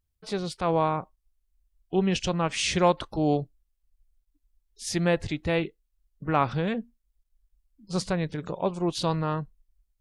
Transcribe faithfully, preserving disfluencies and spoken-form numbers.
została umieszczona w środku symetrii tej blachy. Zostanie tylko odwrócona